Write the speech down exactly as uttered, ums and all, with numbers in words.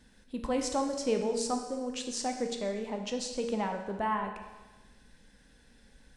He placed on the table something which the secretary had just taken out of the bag.